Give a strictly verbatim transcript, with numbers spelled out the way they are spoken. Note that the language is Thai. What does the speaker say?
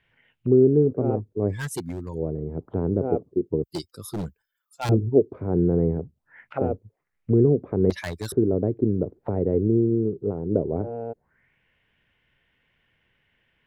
มื้อหนึ่งปคระมาณ รับ หนึ่งร้อยห้าสิบ ยูโร อะไรอย่างเงี้ยครับ ร้านแบคบ รั ป บ กติ ปกติก็คือเหมือน ครพััน บ หกพัน อะไรเงี้ยครับ คแรตั่บ มื้อละ หกพัน ในไทย ก็คือเราได้กินแบบ Fine Dining ร้านแบบว่า อา